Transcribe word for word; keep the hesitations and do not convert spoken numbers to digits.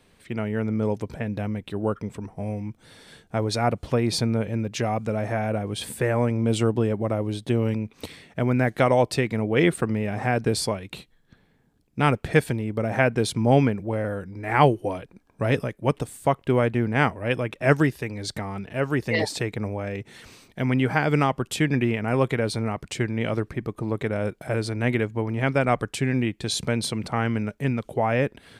you know, you're in the middle of a pandemic, you're working from home. I was out of place in the in the job that I had. I was failing miserably at what I was doing. And when that got all taken away from me, I had this like, not epiphany, but I had this moment where now what, right? Like, what the fuck do I do now, right? Like everything is gone. Everything yeah. is taken away. And when you have an opportunity, and I look at it as an opportunity, other people could look at it as a negative, but when you have that opportunity to spend some time in, in the quiet,